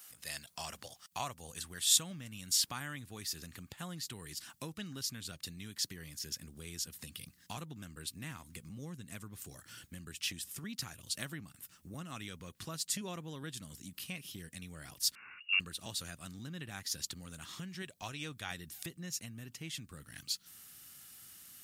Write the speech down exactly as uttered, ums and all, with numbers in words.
than Audible. Audible is where so many inspiring voices and compelling stories open listeners up to new experiences and ways of thinking. Audible members now get more than ever before. Members choose three titles every month, one audiobook plus two Audible originals that you can't hear anywhere else. Members also have unlimited access to more than one hundred audio-guided fitness and meditation programs.